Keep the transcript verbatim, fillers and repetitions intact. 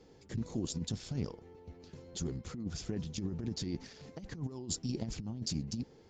can cause them to fail. To improve thread durability, Echo Rolls E F ninety deep